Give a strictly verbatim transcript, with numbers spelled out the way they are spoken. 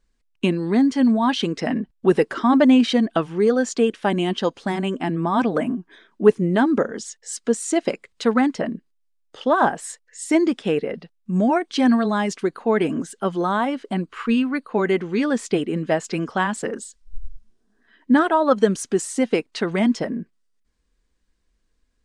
In Renton, Washington, with a combination of real estate financial planning and modeling with numbers specific to Renton, plus syndicated, more generalized recordings of live and pre-recorded real estate investing classes. Not all of them specific to Renton.